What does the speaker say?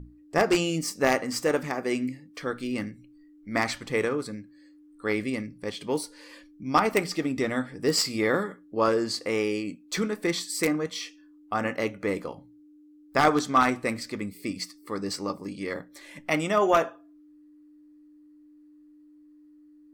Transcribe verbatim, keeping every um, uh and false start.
That means that instead of having turkey and mashed potatoes and gravy and vegetables, my Thanksgiving dinner this year was a tuna fish sandwich on an egg bagel. That was my Thanksgiving feast for this lovely year. And you know what?